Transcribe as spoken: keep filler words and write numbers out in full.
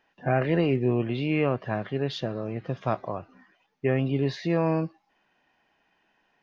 تغییر ایدئولوژی یا تغییر شرایط فعال، یا انگلیسی اون